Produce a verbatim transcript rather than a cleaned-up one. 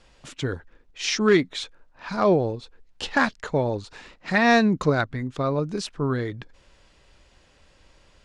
Laughter, shrieks, howls, catcalls, hand-clapping followed this parade.